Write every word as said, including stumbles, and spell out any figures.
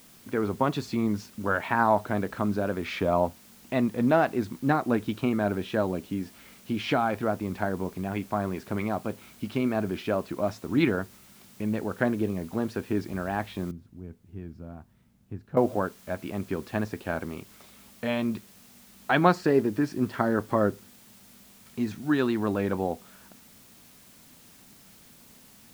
there was a bunch of scenes where Hal kind of comes out of his shell, and, and not is not like he came out of his shell like he's he's shy throughout the entire book, and now he finally is coming out, but he came out of his shell to us, the reader, in that we're kind of getting a glimpse of his interactions with his uh, his cohort at the Enfield Tennis Academy. And I must say that this entire part is really relatable.